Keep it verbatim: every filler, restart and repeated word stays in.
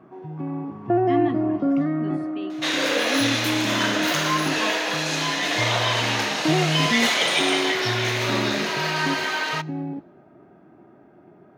Immigrants who speak Spanish